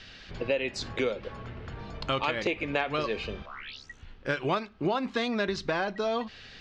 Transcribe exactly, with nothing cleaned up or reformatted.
that it's good. Okay. I'm taking that well, position. Uh, one one thing that is bad though